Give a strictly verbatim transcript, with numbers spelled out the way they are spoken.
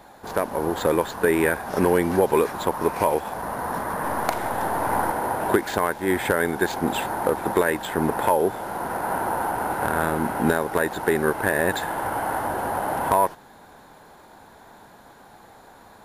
I've also lost the uh, annoying wobble at the top of the pole. Quick side view showing the distance of the blades from the pole. Um, now the blades have been repaired. Hard